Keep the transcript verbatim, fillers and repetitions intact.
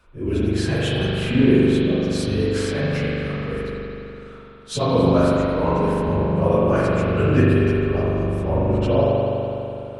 It was exceptionally curious not to say eccentric handwriting. Some of the letters were oddly formed, while other letters were indicated rather than formed at all.